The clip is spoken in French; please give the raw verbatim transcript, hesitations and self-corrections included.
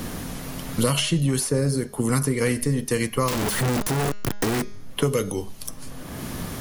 L'archidiocèse couvre l'intégralité du territoire de Trinité-et-Tobago.